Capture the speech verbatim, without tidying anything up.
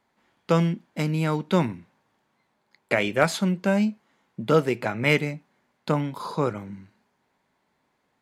ton eni autom, caidasontai dodecamere ton horom.